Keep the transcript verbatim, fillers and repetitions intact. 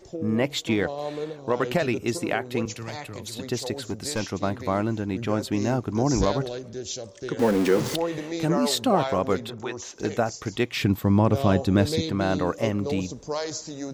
next year. Robert Kelly is the Acting Director of Statistics with the Central Bank of Ireland, and he joins me now. Good morning, Robert. Good morning, Joe. Can we start, Robert, with that prediction for modified domestic demand, or M D?